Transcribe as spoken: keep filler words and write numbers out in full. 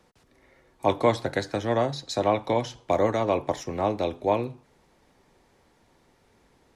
El cost d'aquestes hores serà el cost per hora del personal del qual